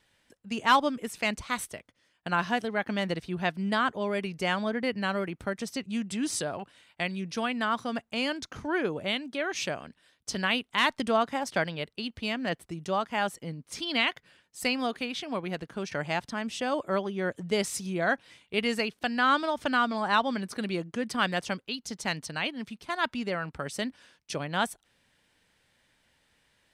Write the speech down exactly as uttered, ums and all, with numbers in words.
The album is fantastic, and I highly recommend that if you have not already downloaded it, not already purchased it, you do so, and you join Nahum and crew and Gershon tonight at the Doghouse starting at eight p.m. That's the Doghouse in Teaneck, same location where we had the Kosher halftime show earlier this year. It is a phenomenal, phenomenal album, and it's going to be a good time. That's from eight to ten tonight, and if you cannot be there in person, join us